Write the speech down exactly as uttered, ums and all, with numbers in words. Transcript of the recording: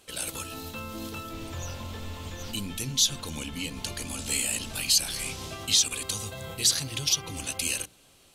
El árbol. Intenso como el viento que moldea el paisaje. Y sobre todo, es generoso como la tierra.